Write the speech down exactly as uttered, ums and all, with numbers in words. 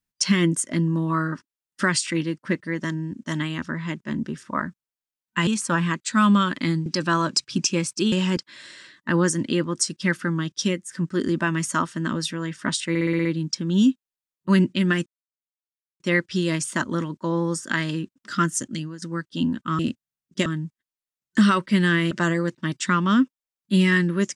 tense and more frustrated quicker than, than I ever had been before. I, so I had trauma and developed P T S D. I had, I wasn't able to care for my kids completely by myself, and that was really frustrating to me. When in my therapy, I set little goals. I constantly was working on, on how can I better with my trauma. And with